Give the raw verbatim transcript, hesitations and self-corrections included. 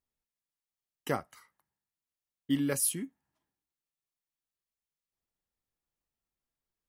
quatre. Il l'a su ?